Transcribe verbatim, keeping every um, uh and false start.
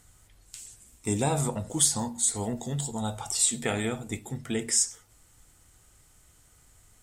Les laves en coussin se rencontrent dans la partie supérieure des complexes.